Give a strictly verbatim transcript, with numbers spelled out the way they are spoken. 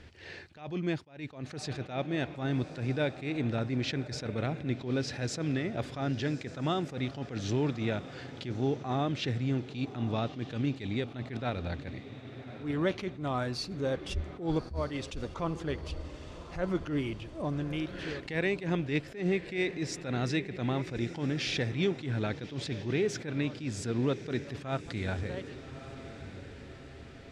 काबुल में अखबारी कॉन्फ्रेंस से खिताब में अक़वाम मुत्तहिदा के इमदादी मिशन के सरबराह निकोलस हैसम ने अफ़गान जंग के तमाम फ़रीक़ों पर ज़ोर दिया कि वो आम शहरियों की अमवात में कमी के लिए अपना किरदार अदा करें। We recognize that all the parties to the conflict have agreed on the need to... कह रहे हैं कि हम देखते हैं कि इस तनाज़े के तमाम फ़रीक़ों ने शहरियों की हलाकतों से गुरेज़ करने की ज़रूरत पर इत्तिफ़ाक़ किया है।